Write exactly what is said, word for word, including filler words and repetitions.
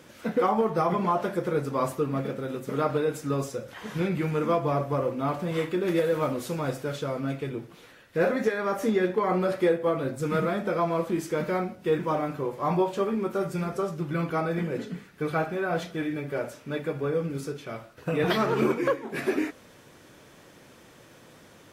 Կամ որ դավը մատը կտրեց վաստուրմա կտրելուց վրա բերեց լոսը նույն Գյումրվա բարբարով նա արդեն եկել էր Երևան ուսում այստեղ շարունակելու Հերվից երևացին երկու անմեղ կերպարներ ձմեռային տղամարդու իսկական կերպարանքով ամբողջովին մտած ձնածած դուբլյոնկաների մեջ գլխարկները աշկերին ընկած մեկը բոյով մյուսը չաղ Երևան